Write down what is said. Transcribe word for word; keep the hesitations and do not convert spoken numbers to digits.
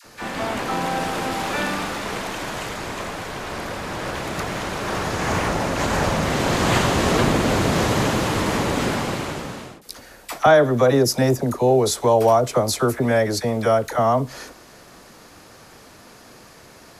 Hi, everybody. It's Nathan Cole with Swell Watch on surfing magazine dot com.